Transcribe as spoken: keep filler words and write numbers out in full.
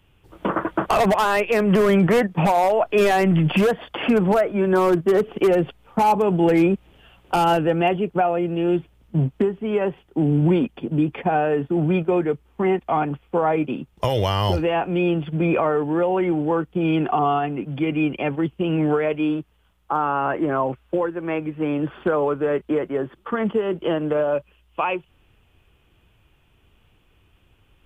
Oh, I am doing good, Paul, and just to let you know, this is probably uh, the Magic Valley News busiest week because we go to print on Friday. Oh, wow. So that means we are really working on getting everything ready, uh, you know, for the magazine so that it is printed and uh, five